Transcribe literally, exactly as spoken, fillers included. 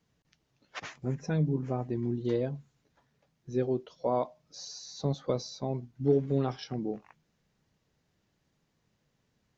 vingt-cinq boulevard des Moulières, zéro trois, cent soixante Bourbon-l'Archambault